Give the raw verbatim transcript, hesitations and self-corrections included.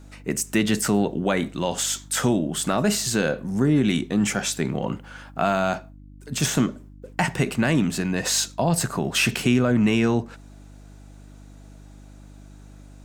It's digital weight loss tools. Now, this is a really interesting one. Uh, just some epic names in this article. Shaquille O'Neal,